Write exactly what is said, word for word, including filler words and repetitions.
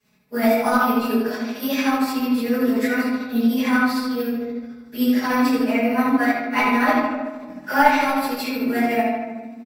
with all you do. He helps you do your chores, and he helps you be kind to everyone, but at night, God helps you too, whether